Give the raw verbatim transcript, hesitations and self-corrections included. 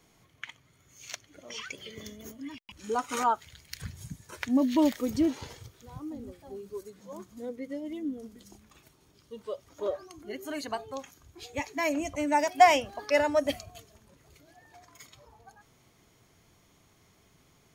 Black rock. Mabaw pa dyan. Naamay magbugo dito. Nabitaw rin mo. Po, po. Diretso lang siya bato. Ya, day, hit yung dagat, day. Pagkira mo, day.